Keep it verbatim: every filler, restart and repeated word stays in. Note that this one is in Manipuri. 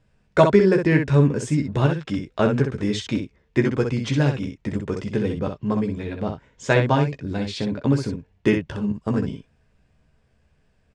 ꯀꯄꯤꯂꯥ ꯇꯤꯔꯊꯝ ꯑꯁꯤ ꯚꯥꯔꯠꯀꯤ ꯑꯟꯙ꯭ꯔ ꯄ꯭ꯔꯗꯦꯁꯀꯤ ꯇꯤꯔꯨꯄꯇꯤ ꯖꯤꯂꯥꯒꯤ ꯇꯤꯔꯨꯄꯇꯤꯗ ꯂꯩꯕ ꯃꯃꯤꯡ ꯂꯩꯔꯕ ꯁꯥꯏꯕꯥꯏꯠ ꯂꯥꯏꯁꯪ ꯑꯃꯁꯨꯡ ꯇꯤꯔꯊꯝ ꯑꯃꯅꯤ꯫